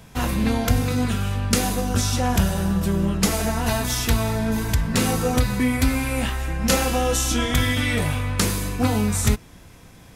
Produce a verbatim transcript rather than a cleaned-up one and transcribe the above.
I've known, never shine, doing what I've shown. Never be, never see, won't see.